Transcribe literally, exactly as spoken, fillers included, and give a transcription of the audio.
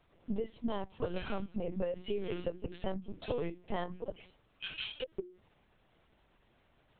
This map was accompanied by a series of exemplary pamphlets.